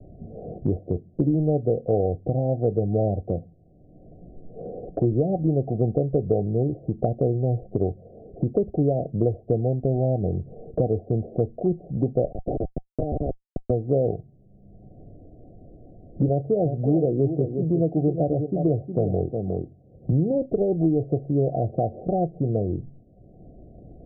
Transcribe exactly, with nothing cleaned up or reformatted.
este plină de o otravă de moarte. Cu ea binecuvântăm pe Domnul și Tatăl nostru și tot cu ea blestemăm pe oameni care sunt făcuți după Dumnezeu. Din aceeași gură este și binecuvântarea și blestemul. Nu trebuie să fie așa, frații mei.